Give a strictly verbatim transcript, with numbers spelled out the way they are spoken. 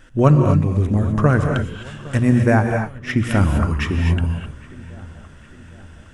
One bundle was marked private, and in that she found what she wanted.